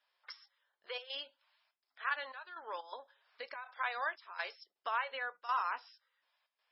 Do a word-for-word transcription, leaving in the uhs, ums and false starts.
they had another role that got prioritized by their boss